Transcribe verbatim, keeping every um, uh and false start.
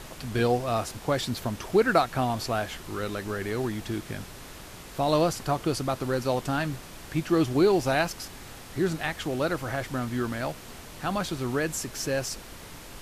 to Bill uh, some questions from twitter.com slash redlegradio, where you too can follow us and talk to us about the Reds all the time. Petros Wills asks, here's an actual letter for Hash Brown Viewer Mail. How much does a Reds success